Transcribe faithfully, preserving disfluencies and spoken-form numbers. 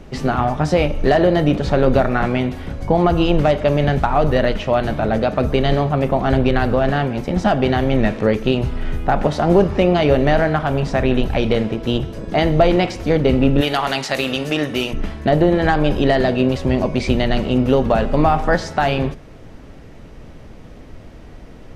na ako kasi lalo na dito sa lugar namin, kung magi-invite kami ng tao, diretsuhan na talaga. Pag tinanong kami kung anong ginagawa namin, sinasabi namin networking. Tapos ang good thing ngayon, meron na kaming sariling identity. And by next year din, bibili na ako ng sariling building na doon na namin ilalagay mismo yung opisina ng InGlobal. Kung mga first time